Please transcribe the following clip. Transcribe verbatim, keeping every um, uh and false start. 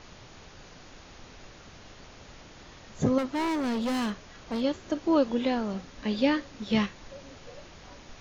Целовала я, а я с тобой гуляла, а я, я.